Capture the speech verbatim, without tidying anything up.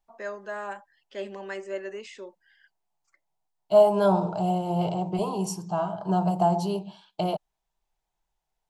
papel da que a irmã mais velha deixou. É, não, é, é bem isso, tá? Na verdade,